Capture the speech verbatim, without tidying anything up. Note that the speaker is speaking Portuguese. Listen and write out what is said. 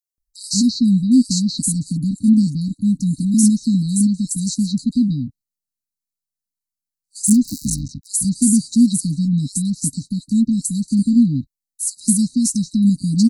Deixando um teste para saber como lidar com o controle emocional nas apostas de futebol. Nesse caso, você decide fazer uma aposta que está contra a aposta anterior. Se você apostou no Corinthians